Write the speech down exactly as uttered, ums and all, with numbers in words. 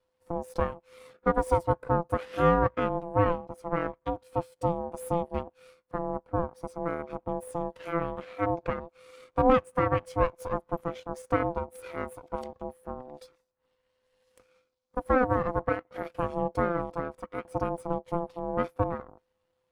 full stop. Officers report the hair and rain at around eight fifteen this evening from reports that a man had been seen carrying a handgun. The Met's Directorate of Professional Standards has been informed. The father of a backpacker who died after accidentally drinking methanol